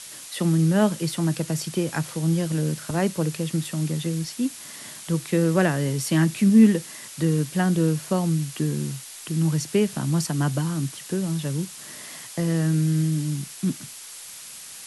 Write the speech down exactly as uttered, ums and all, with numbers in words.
sur mon humeur et sur ma capacité à fournir le travail pour lequel je me suis engagée aussi. Donc euh, voilà, c'est un cumul de plein de formes de, de non-respect. Enfin, moi, ça m'abat un petit peu, hein, j'avoue. Euh...